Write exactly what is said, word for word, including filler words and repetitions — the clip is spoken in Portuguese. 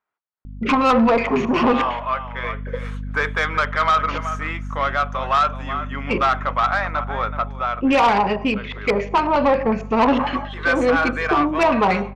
Estava bué pesado. Ah, ok. Deitei-me na cama, adormeci com a gata ao lado e, e o mundo a acabar. Ah, é na boa, está tudo a arder. Já, tipo, esquece, estava bué cansado. Estive a arder à volta.